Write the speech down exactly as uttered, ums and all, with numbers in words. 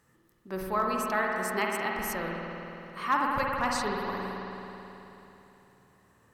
Before we start this next episode, I have a quick question for you.